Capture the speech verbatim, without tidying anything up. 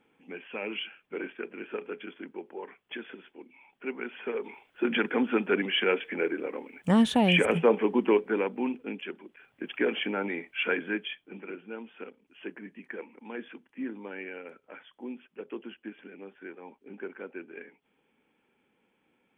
mesaj care este adresat acestui popor. Ce să spun? Trebuie să, să încercăm să întărim și aspinările române. Așa este. Și asta am făcut-o de la bun început. Deci chiar și în anii șaizeci îndrăzneam să, să criticăm. Mai subtil, mai uh, ascuns, dar totuși piesele noastre erau încărcate de